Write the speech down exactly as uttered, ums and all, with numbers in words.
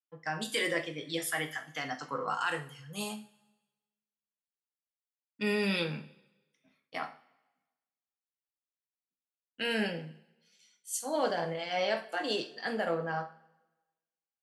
なんか見てるだけで癒されたみたいなところはあるんだよね。うん。いや、うん。そうだね。やっぱり、なんだろうな。